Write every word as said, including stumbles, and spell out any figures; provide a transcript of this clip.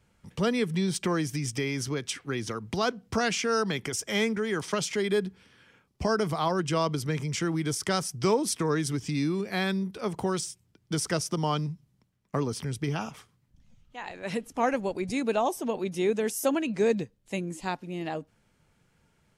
Plenty of news stories these days which raise our blood pressure, make us angry or frustrated. Part of our job is making sure we discuss those stories with you and, of course, discuss them on our listeners' behalf. Yeah, it's part of what we do, but also what we do. There's so many good things happening out